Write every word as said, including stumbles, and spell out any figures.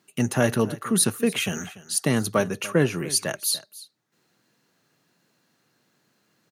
entitled Crucifixion, stands by the Treasury Steps.